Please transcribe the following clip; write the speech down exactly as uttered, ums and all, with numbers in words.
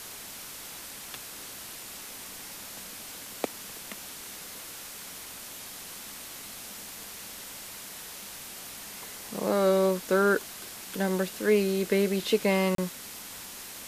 Hello, third, number three, baby chicken.